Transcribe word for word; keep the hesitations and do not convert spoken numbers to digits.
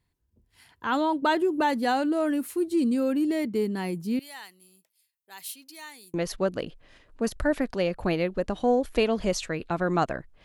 Àwọn gbajúgbajà olórin Fújì ní orílẹ̀-èdè Nàìjíríà ni Rashidi Ayinde. Miss Woodley was perfectly acquainted with the whole fatal history of her mother